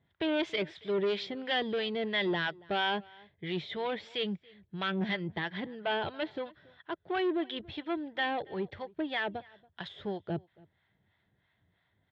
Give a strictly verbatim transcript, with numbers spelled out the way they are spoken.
space ꯑꯦꯛꯁꯄ꯭ꯂꯣꯔꯦꯁꯟꯒ ꯂꯣꯏꯅꯅ ꯂꯥꯛꯄ ꯔꯤꯁꯣꯔꯁꯁꯤꯡ ꯃꯥꯡꯍꯟ ꯇꯥꯛꯍꯟꯕ ꯑꯃꯁꯨꯡ ꯑꯀꯣꯏꯕꯒꯤ ꯐꯤꯚꯝꯗ ꯑꯣꯏꯊꯣꯛꯄ ꯌꯥꯕ ꯑꯁꯣꯛ